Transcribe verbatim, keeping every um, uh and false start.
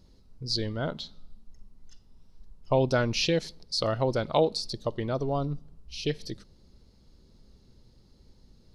zoom out. Hold down shift, sorry, hold down alt to copy another one, shift to